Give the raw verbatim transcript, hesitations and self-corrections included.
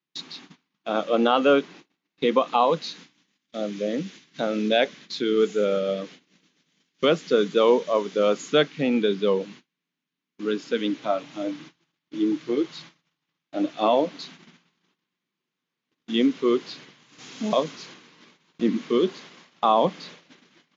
uh, another cable out and then connect to the first row of the second row receiving card, and input and out, input, out, input, out,